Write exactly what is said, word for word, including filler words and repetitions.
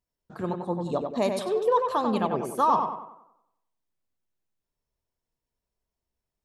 그러면 거기 옆에 청기화타운이라고 있어.